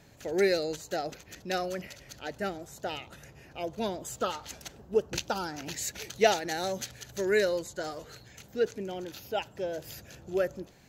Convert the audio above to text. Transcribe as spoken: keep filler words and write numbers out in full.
For reals though, knowing I don't stop. I won't stop with the things, y'all know. For reals though, flipping on the suckers with